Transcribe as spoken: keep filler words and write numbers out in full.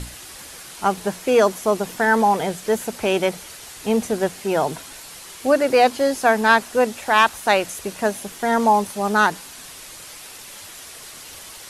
of the field so the pheromone is dissipated into the field. Wooded edges are not good trap sites because the pheromones will not